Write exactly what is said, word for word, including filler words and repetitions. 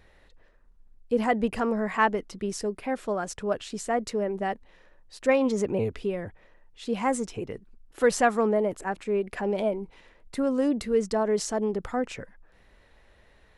It had become her habit to be so careful as to what she said to him that, strange as it may appear, she hesitated, for several minutes after he had come in, to allude to his daughter's sudden departure.